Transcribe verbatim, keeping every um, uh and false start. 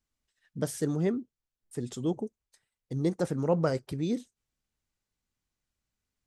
بس المهم في السودوكو ان انت في المربع الكبير